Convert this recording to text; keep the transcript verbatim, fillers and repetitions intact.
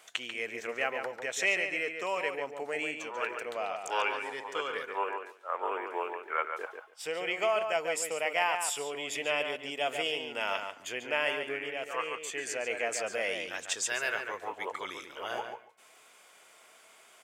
Chi ritroviamo con piacere, direttore, buon pomeriggio, ben ritrovato. Buon direttore. A voi, voi, grazie. Se lo ricorda questo ragazzo originario di Ravenna, gennaio duemilatré, Cesare Casadei. Il Cesena era proprio piccolino, eh?